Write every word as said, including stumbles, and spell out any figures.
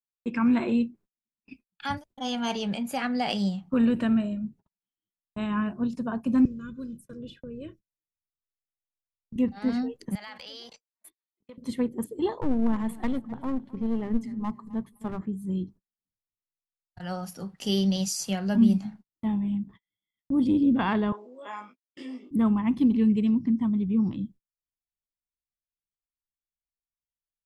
ازيك عاملة ايه؟ الحمد لله يا مريم، انتي عاملة ايه؟ كله تمام. آه قلت بقى كده نلعب ونتسلى شوية. جبت شوية مم. أسئلة نلعب كده. ايه؟ جبت شوية أسئلة وهسألك بقى وتقولي لي لو انت في الموقف ده تتصرفي ازاي. خلاص، اوكي، ماشي، يلا مم. بينا. تمام. قولي لي بقى لو لو معاكي مليون جنيه ممكن تعملي بيهم ايه؟